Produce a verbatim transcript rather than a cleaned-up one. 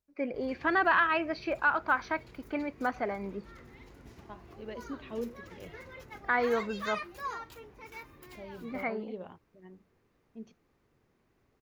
الايه، فانا بقى عايزه شيء اقطع شك كلمه مثلا دي. صح، يبقى اسمك حاولت في الاخر. ايوه بالظبط. طيب دي قولي لي حقيقة. بقى، يعني انت